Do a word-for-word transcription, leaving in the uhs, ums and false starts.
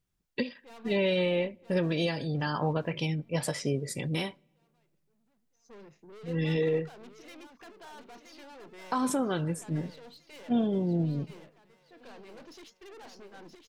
えー、でもいや、いいな。大型犬優しいですよね。そうですね。でもまあ、今回は道で見つかった雑種なので、ああ、そうなんですね。なんか鑑賞して、うん。なんかね、私一人暮らしなんです